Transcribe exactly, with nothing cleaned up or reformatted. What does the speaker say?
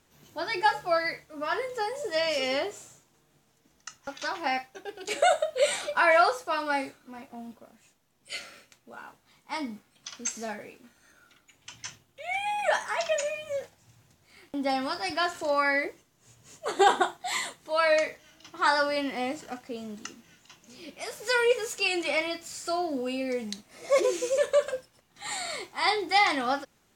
What I got for Valentine's Day is... What the heck? A rose from my, my own crush. Wow. And his diary. I can read it. And then what I got for... for Halloween is a candy. It's Doritos candy and it's so weird. And then what